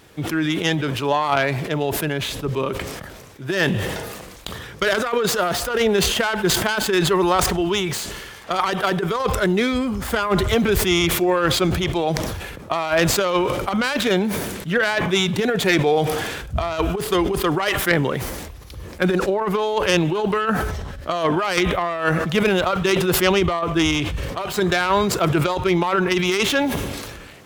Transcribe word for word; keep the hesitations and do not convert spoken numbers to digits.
through the end of July, and we'll finish the book then. But as I was uh, studying this chapter, this passage over the last couple of weeks, uh, I, I developed a newfound empathy for some people. Uh, and so imagine you're at the dinner table uh, with the with the Wright family. And then Orville and Wilbur uh, Wright are giving an update to the family about the ups and downs of developing modern aviation.